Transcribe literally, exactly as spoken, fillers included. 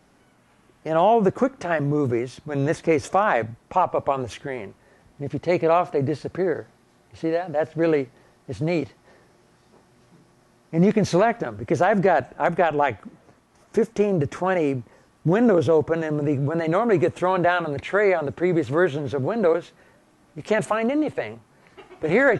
in all the QuickTime movies, in this case five, pop up on the screen. And if you take it off, they disappear. You see that? That's really, it's neat. And you can select them, because I've got, I've got like fifteen to twenty windows open, and when they, when they normally get thrown down on the tray on the previous versions of Windows, you can't find anything. But here,